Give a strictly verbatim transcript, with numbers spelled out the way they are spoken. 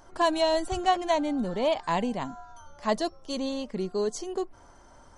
하면 생각나는 노래 아리랑. 가족끼리 그리고 친구